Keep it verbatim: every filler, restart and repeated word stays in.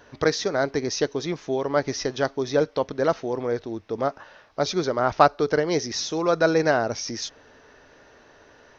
impressionante che sia così in forma, che sia già così al top della formula e tutto, ma, ma scusa, ma ha fatto tre mesi solo ad allenarsi,